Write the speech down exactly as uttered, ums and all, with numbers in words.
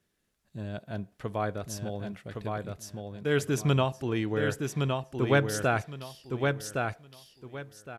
Uh, and provide that small uh, interactivity. Provide that small. There's this monopoly where there's this monopoly. The web stack. The web stack. The web stack.